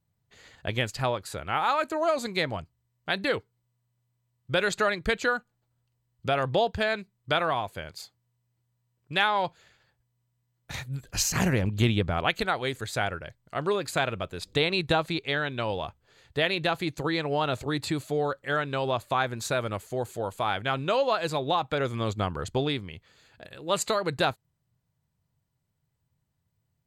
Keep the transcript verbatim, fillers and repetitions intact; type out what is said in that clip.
against Hellickson. I, I like the Royals in game one. I do. Better starting pitcher, better bullpen, better offense. Now, Saturday I'm giddy about. I cannot wait for Saturday. I'm really excited about this. Danny Duffy, Aaron Nola. Danny Duffy, three and one, a three two four. Aaron Nola, five and seven, a four four five. Now, Nola is a lot better than those numbers, believe me. Let's start with Duffy.